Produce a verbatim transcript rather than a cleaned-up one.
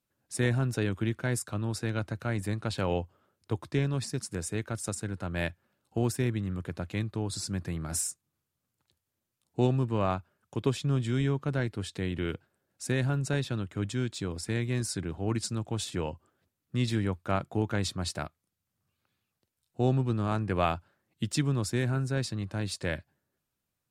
性犯罪を繰り返す可能性が高い前科者を特定の施設で生活させるため、法整備に向けた検討を進めています。法務部は今年の重要課題としている性犯罪者の居住地を制限する法律の骨子をにじゅうよっか公開しました。法務部の案では、一部の性犯罪者に対して